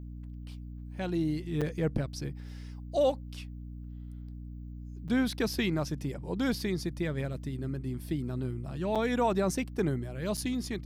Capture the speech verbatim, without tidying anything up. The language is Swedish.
häll i er Pepsi. Och du ska synas i tv. Och du syns i tv hela tiden med din fina nuna. Jag är i radioansikte numera. Jag syns ju inte